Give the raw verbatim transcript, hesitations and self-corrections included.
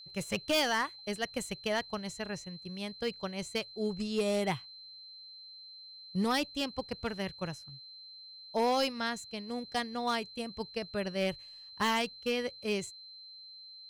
que se queda es la que se queda con ese resentimiento y con ese hubiera. No hay tiempo que perder, corazón. Hoy más que nunca no hay tiempo que perder. Hay que, es,